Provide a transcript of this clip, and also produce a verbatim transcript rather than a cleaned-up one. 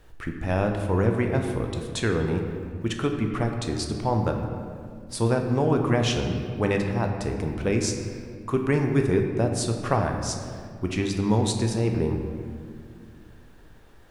prepared for every effort of tyranny which could be practiced upon them, so that no aggression, when it had taken place, could bring with it that surprise which is the most disabling.